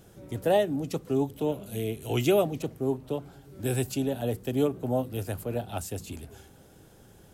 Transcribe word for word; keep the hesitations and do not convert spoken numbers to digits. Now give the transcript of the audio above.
que traen muchos productos eh, o llevan muchos productos desde Chile al exterior como desde afuera hacia Chile.